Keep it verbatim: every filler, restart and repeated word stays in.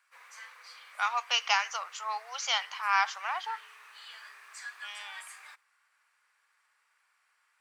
然后被赶走之后诬陷他什么来着？